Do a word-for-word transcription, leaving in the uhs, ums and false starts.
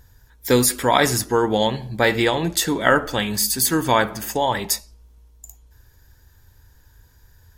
Those prizes were won by the only two airplanes to survive the flight.